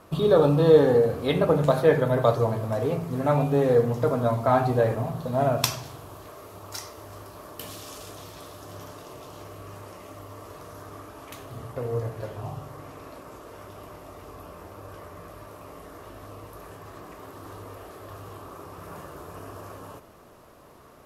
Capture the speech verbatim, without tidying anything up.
கீழே வந்து எண்ணெய் கொஞ்சம் பச்சை இருக்கிற மாதிரி பார்த்துக்கோங்க இந்த மாதிரி, இல்லைன்னா வந்து முட்டை கொஞ்சம் காஞ்சி இதாயிடும். அதனால் முட்டை ஊற எடுத்துடணும்.